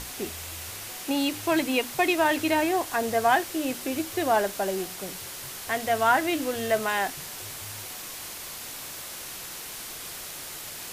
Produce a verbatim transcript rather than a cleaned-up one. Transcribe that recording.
நீ இப்பொழுது எப்படி வாழ்கிறாயோ அந்த வாழ்க்கையை பிடித்து வாழ பழகிக்கொள். அந்த வாழ்வில் உள்ள ம